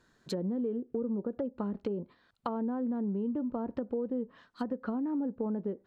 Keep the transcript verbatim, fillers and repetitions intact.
ஜன்னலில் ஒரு முகத்தை பார்த்தேன். ஆனால் நான் மீண்டும் பார்த்தபோது அது காணாமல் போனது.